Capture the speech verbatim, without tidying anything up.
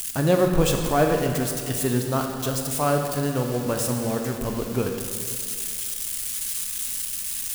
I never push a private interest if it is not justified and ennobled by some larger public good.